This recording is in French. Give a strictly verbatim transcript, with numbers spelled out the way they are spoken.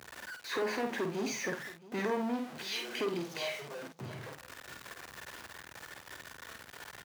soixante-dix Lomic Pielic.